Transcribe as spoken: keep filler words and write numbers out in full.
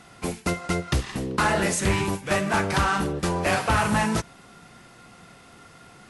Alles rief, wenn er kam, der Barmen.